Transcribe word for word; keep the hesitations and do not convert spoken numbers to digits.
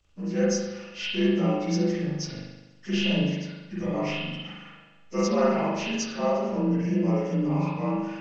Und jetzt steht da diese Tinte, geschenkt, überraschend. Das war eine Abschiedskarte von dem ehemaligen Nachbarn.